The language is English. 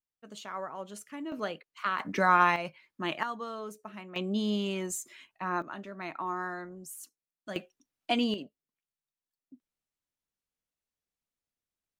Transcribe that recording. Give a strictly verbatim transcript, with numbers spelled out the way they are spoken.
For the shower, I'll just kind of like pat dry my elbows, behind my knees, um, under my arms, like any